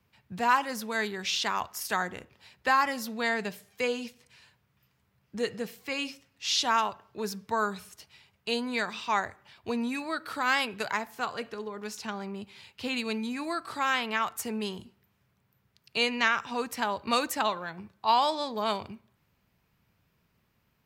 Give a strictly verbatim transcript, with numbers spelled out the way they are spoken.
That is where your shout started. That is where the faith, the, the faith shout was birthed in your heart. When you were crying, I felt like the Lord was telling me, Katie, when you were crying out to me in that hotel, motel room, all alone,